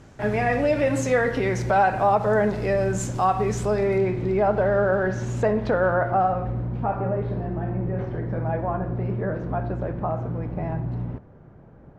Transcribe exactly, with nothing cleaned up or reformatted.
I mean, I live in Syracuse, but Auburn is obviously the other center of population in my new district, and I want to be here as much as I possibly can.